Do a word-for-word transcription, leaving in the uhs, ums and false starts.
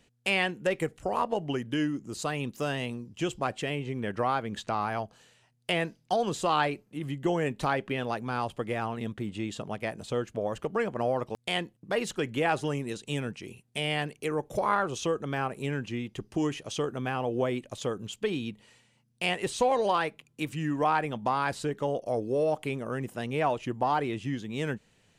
And they could probably do the same thing just by changing their driving style. And on the site, if you go in and type in like miles per gallon, M P G, something like that in the search bar, it's going to bring up an article. And basically, gasoline is energy. And it requires a certain amount of energy to push a certain amount of weight, a certain speed. And it's sort of like if you're riding a bicycle or walking or anything else, your body is using energy.